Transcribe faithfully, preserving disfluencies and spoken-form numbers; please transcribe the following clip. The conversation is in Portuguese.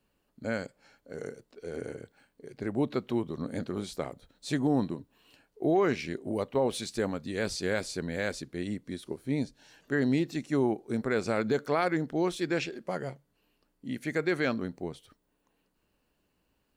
né? é, é, tributa tudo entre os estados. Segundo, hoje, o atual sistema de I S S, I C M S, I P I, PIS, COFINS, permite que o empresário declare o imposto e deixe de pagar. E fica devendo o imposto.